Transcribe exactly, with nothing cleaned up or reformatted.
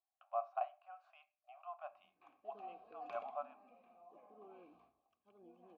বা cycle seat neuropathy অতিরিক্ত ব্যবহারের